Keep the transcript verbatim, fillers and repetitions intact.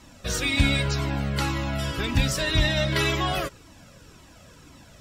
Sweet, and they say